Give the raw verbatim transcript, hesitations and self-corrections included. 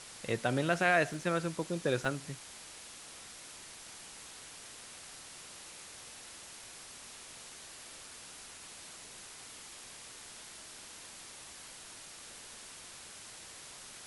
Eh, también la saga de Cell se me hace un poco interesante.